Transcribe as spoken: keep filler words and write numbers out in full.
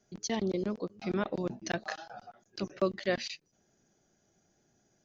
ijyanye no gupima ubutaka (Topographie)